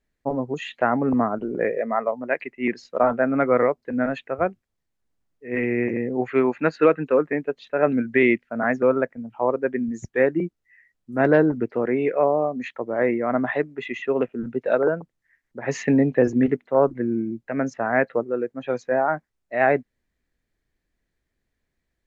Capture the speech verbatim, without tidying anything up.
هو ما فيهوش تعامل مع ال- مع العملاء كتير الصراحه، لان انا جربت ان انا اشتغل إيه، وفي, وفي نفس الوقت انت قلت ان انت تشتغل من البيت، فانا عايز اقول لك ان الحوار ده بالنسبه لي ملل بطريقه مش طبيعيه، وانا ما احبش الشغل في البيت ابدا. بحس ان انت يا زميلي بتقعد الثمان ساعات ولا ال اتناشر ساعه قاعد.